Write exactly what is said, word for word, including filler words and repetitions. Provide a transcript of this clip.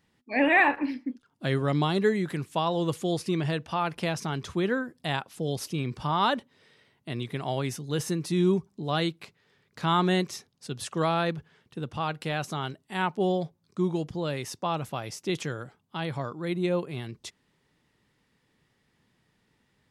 Spoiler up. A reminder, you can follow the Full Steam Ahead podcast on Twitter at Full Steam Pod, and you can always listen to, like, comment, subscribe to the podcast on Apple, Google Play, Spotify, Stitcher, iHeartRadio, and